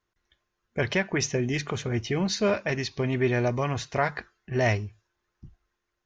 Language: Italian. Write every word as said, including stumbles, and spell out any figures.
Per chi acquista il disco su iTunes è disponibile la bonus track "Lei".